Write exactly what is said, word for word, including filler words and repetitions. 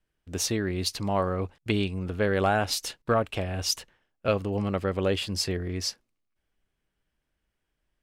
the series, tomorrow being the very last broadcast of the Woman of Revelation series.